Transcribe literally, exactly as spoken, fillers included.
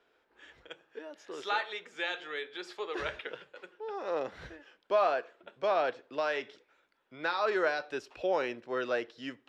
Yeah, it's delicious. Slightly exaggerated, just for the record. oh. But, but, like, now you're at this point where, like, you've